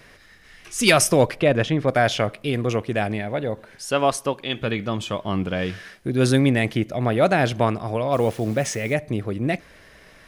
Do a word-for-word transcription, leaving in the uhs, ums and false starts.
Sziasztok, kedves infotársak! Én Bozsoki Dániel vagyok. Szevasztok, én pedig Damsa Andrej. Üdvözlünk mindenkit a mai adásban, ahol arról fogunk beszélgetni, hogy ne...